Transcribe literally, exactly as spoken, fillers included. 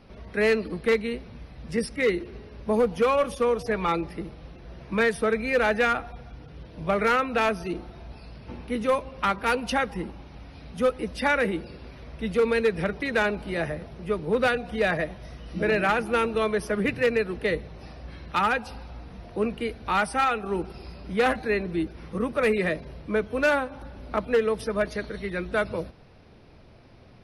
Train रुकेगी, जिसकी बहुत जोर शोर से मांग थी। मैं स्वर्गीय राजा बलराम दास जी की जो आकांक्षा थी, जो इच्छा रही कि जो मैंने धरती दान किया है, जो भूदान किया है, मेरे राजनांदगांव में सभी ट्रेनें रुके, आज उनकी आशा अनुरूप यह ट्रेन भी रुक रही है। मैं पुनः अपने लोकसभा क्षेत्र की जनता को